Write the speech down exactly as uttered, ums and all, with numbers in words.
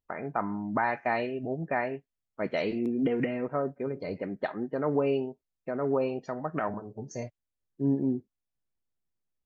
khoảng tầm ba cây bốn cây, và chạy đều đều thôi, kiểu là chạy chậm chậm cho nó quen, cho nó quen xong bắt đầu mình cũng sẽ. Ừ, ừ.